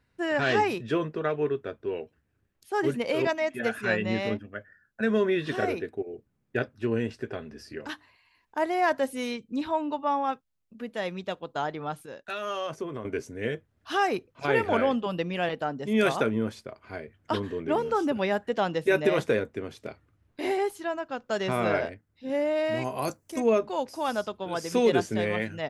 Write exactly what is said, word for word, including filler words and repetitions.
はい、はい。ジョン・トラボルタとオリそうですね、映画のやつですよはい、ニュートン・ね。ジョンが、あれもミュージカルではい。こう、や、上演してたんですよ。あ、あれ、私、日本語版は舞台見たことあります。ああ、そうなんですね。はい。それもロンはいはい。ドンで見られたんです見ました、か？見ました。はい。あ、ロンドンでロンドンで見ました。もやってたんですね。やってました、やってました。えー、知らなかったです。へはい。まえ、あ、あと結は、構コアなとこまで見そそうでてらっしゃいますすね。ね。